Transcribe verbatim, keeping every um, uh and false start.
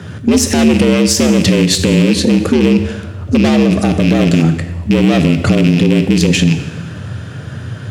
Miss Abigail's sanitary stores, including a bottle of Apple Bulldog, were never called into requisition.